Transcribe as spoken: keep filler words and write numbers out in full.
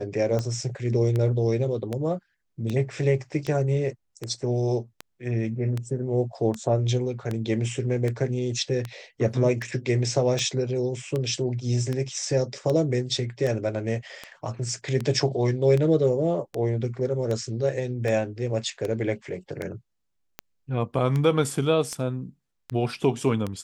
Yani diğer Assassin's Creed oyunlarını oynamadım ama Black Flag'teki hani işte o e, gemi sürme, o korsancılık, hani gemi sürme mekaniği, işte Hı hı. yapılan küçük gemi savaşları olsun, işte o gizlilik hissiyatı falan beni çekti yani. Ben hani Assassin's Creed'de çok oyunda oynamadım ama oynadıklarım arasında en beğendiğim açık ara Black Flag'tir benim. Ya ben de mesela sen Watch Dogs oynamışsın